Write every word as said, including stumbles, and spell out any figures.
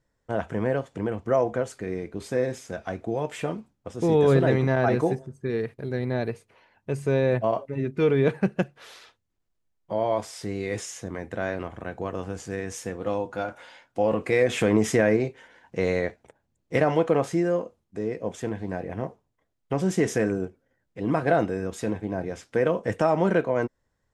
Uno de los primeros, primeros brokers que, que usé es eh, I Q Option. No sé si te Uh, el suena de I Q. Minares, sí, I Q. sí, sí, el de Minares. Ese Oh, medio turbio. oh, sí, ese me trae unos recuerdos de ese, ese broker. Porque yo inicié ahí. eh, Era muy conocido de opciones binarias, ¿no? No sé si es el, el más grande de opciones binarias, pero estaba muy recomendado.